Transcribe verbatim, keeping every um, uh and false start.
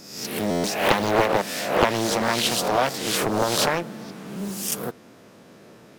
Is there any way that Danny is in Manchester, right? He's from Longside.